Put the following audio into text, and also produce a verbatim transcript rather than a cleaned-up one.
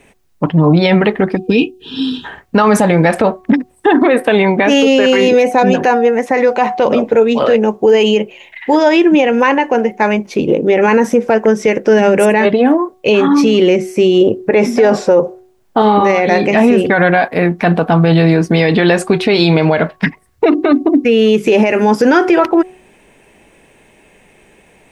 por noviembre creo que fui. No, me salió un gasto, me salió un gasto Sí, terrible. me, a mí No, también me salió gasto no improvisto y pude. no pude ir. Pudo ir mi hermana cuando estaba en Chile. Mi hermana sí fue al concierto de ¿En Aurora serio? en Ah, Chile, sí, no. precioso, de verdad Ay, que ay, es que sí. Aurora eh, canta tan bello, Dios mío. Yo la escucho y me muero. Sí, sí, es hermoso. No, te iba a comentar